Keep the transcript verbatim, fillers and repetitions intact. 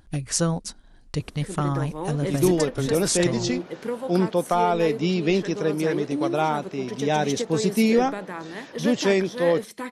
Exalt, dignify, elevate. Il due per il duemilasedici, un totale di ventitremila metri quadrati di area espositiva, duecento